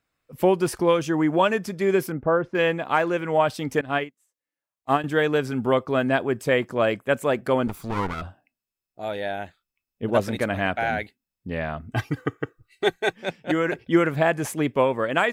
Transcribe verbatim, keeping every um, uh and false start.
full disclosure, we wanted to do this in person. I live in Washington Heights. Andre lives in Brooklyn. That would take like, that's like going to Florida. Oh, yeah. It Enough wasn't going to happen. Bag. Yeah. you would you would have had to sleep over. And I